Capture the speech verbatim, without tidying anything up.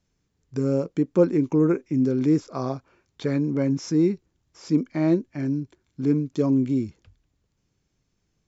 the people included in the list are Chen Wen Hsi Sim Ann and Lim Tiong Ghee